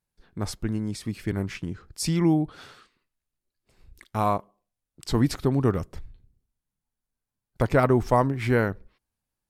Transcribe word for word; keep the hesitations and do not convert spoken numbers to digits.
na splnění svých finančních cílů. A co víc k tomu dodat? Tak já doufám, že